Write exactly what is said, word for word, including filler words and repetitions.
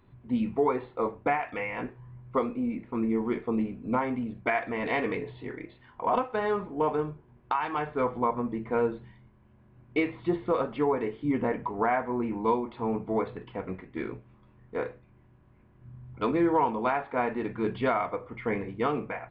the voice of Batman from the from the from the nineties Batman animated series. A lot of fans love him. I myself love him because it's just so a joy to hear that gravelly, low-tone voice that Kevin could do. Yeah. Don't get me wrong, the last guy did a good job of portraying a young Batman.